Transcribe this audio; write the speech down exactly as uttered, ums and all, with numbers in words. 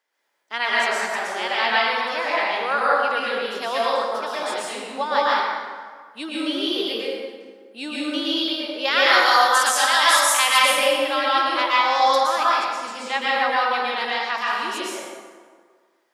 And I was a princess, and I didn't care. And you're either being killed or killing us. You won. You need, you need the ammo of someone else as they lean on you at all times. Because you never know when you're going to have to use it.